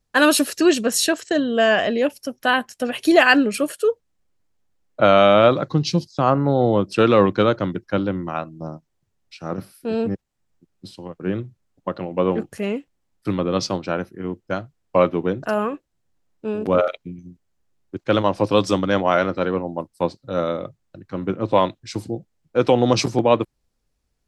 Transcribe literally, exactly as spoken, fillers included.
انا ما شفتوش بس شفت ال- اليافطة بتاعته. طب احكي لي عنه، شفته؟ آه لا، كنت شفت عنه تريلر وكده، كان بيتكلم عن مش عارف امم. اتنين صغيرين. هما كانوا بدأوا اوكي. في المدرسة ومش عارف ايه وبتاع، ولد وبنت. اه. امم. وبيتكلم عن فترات زمنية معينة تقريبا، هم انفص... آه يعني كان بيتقطعوا عن يشوفوا، قطعوا ان هم يشوفوا بعض